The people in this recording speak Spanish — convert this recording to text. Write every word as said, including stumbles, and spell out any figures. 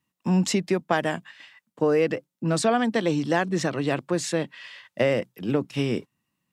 un sitio para poder no solamente legislar, desarrollar pues eh, eh, lo que